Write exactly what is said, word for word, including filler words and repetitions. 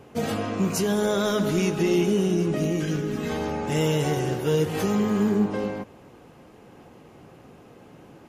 जा भी देंगे ऐ वतन